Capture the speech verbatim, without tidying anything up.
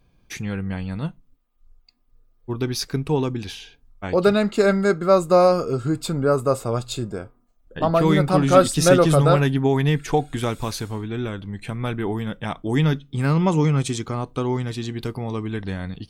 düşünüyorum yan yana. Burada bir sıkıntı olabilir. Belki. O dönemki Envy biraz daha hırçın, biraz daha savaşçıydı. İki ama oyun kurucu iki sekiz kadar... numara gibi oynayıp çok güzel pas yapabilirlerdi. Mükemmel bir oyun. Ya oyun inanılmaz oyun açıcı, kanatları oyun açıcı bir takım olabilirdi yani.